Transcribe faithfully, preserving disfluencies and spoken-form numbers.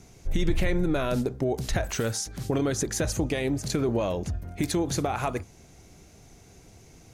He became the man that brought Tetris, one of the most successful games, to the world. He talks about how the